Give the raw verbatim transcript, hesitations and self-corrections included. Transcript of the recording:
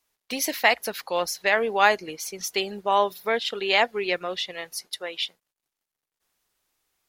These effects of course vary widely since they involve virtually every emotion and situation.